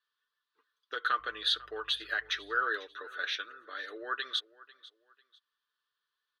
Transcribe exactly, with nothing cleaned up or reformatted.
The company supports the actuarial profession by awarding